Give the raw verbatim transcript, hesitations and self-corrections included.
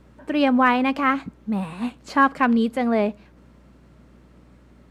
เตรียมไว้นะคะแหมชอบคำนี้จังเลย